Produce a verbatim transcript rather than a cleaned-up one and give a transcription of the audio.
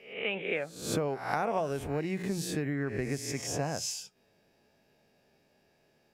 Thank you. So out of all this, what do you consider your biggest success?